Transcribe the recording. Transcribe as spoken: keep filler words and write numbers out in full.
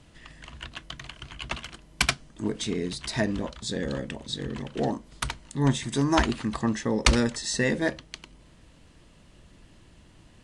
which is ten dot zero dot zero dot one. Once you've done that, you can control R to save it.